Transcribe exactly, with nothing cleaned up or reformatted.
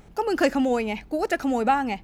ก็มึงเคยขโมยไงกูก็จะขโมยบ้างไง